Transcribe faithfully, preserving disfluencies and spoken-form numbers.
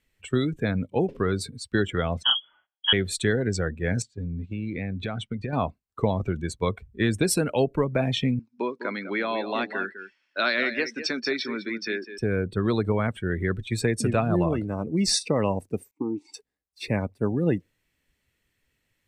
Truth and Oprah's Spirituality. Dave Sterrett is our guest, and he and Josh McDowell co-authored this book. Is this an Oprah-bashing book? I mean, we all like her. I, I guess the temptation would be to, to to really go after her here, but you say it's a dialogue. Really not. We start off the first chapter really